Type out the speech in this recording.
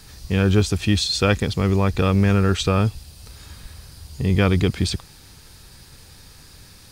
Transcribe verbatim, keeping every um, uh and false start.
you know, just a few seconds, maybe like a minute or so, and you got a good piece of